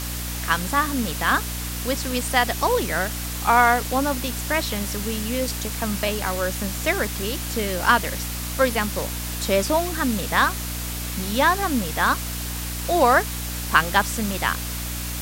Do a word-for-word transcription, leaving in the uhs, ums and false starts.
감사합니다, which we said earlier, are one of the expressions we use to convey our sincerity to others. For example, 죄송합니다, 미안합니다, or 반갑습니다.